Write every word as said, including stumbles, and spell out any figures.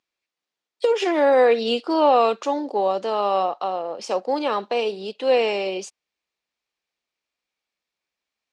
就是一个中国的，呃，小姑娘被一对